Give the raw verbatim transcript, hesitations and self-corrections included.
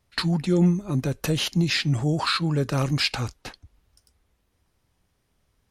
Studium an der Technischen Hochschule Darmstadt.